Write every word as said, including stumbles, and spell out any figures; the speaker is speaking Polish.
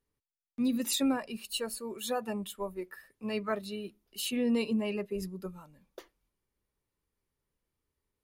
"Nie wytrzyma ich ciosu żaden człowiek, najbardziej silny i najlepiej zbudowany."